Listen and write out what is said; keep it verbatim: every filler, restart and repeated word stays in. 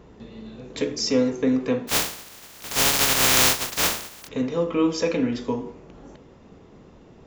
Chek Sian Tng Temple and Hillgrove Secondary School.